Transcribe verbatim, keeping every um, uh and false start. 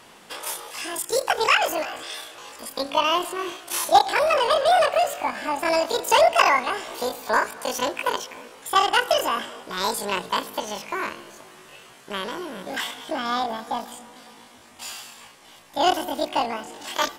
Það skítandi í ræðu sem maður. Það stingur aðeins svona. Ég kann alveg vel við hana Guð sko. Það er svona alveg fínn söngari og það. Fínn flottur söngari sko. Sérðu þetta eftir þessu? Nei, ég sé mér ekkert eftir þessu sko. Nei, nei, nei. Nei, nei, ekki alls. Ég veit þetta fínn gaur maður.